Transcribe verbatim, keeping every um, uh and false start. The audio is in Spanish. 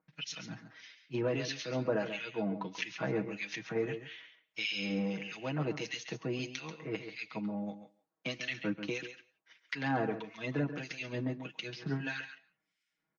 personas. Y varios se fueron para arriba con, con Free Fire, porque Free Fire, eh, lo bueno que tiene este jueguito es que como entra en cualquier, claro, como entra prácticamente en cualquier celular,